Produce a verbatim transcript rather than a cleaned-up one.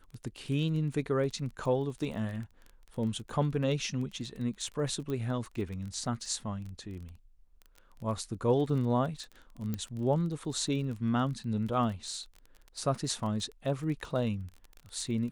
with the keen, invigorating cold of the air, forms a combination which is inexpressibly health-giving and satisfying to me, whilst the golden light on this wonderful scene of mountain and ice satisfies every claim of scenic